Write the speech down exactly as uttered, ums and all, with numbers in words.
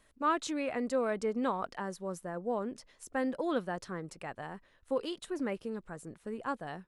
Marjorie and Dora did not, as was their wont, spend all of their time together, for each was making a present for the other.